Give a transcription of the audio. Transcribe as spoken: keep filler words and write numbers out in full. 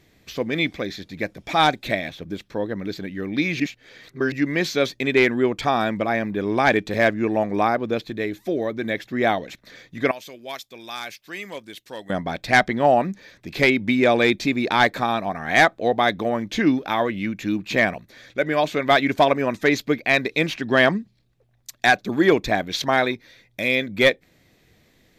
so many places to get the podcast of this program and listen at your leisure. You miss us any day in real time, but I am delighted to have you along live with us today for the next three hours. You can also watch the live stream of this program by tapping on the K B L A T V icon on our app or by going to our YouTube channel. Let me also invite you to follow me on Facebook and Instagram at The Real Tavis Smiley and get